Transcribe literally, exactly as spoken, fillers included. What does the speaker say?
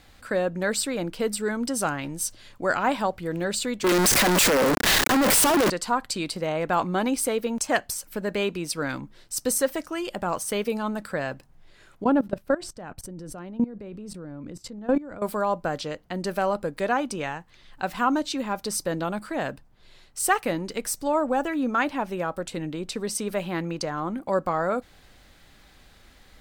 crib, nursery, and kids' room designs, where I help your nursery dreams come true. I'm excited to talk to you today about money-saving tips for the baby's room, specifically about saving on the crib. One of the first steps in designing your baby's room is to know your overall budget and develop a good idea of how much you have to spend on a crib. Second, explore whether you might have the opportunity to receive a hand-me-down or borrow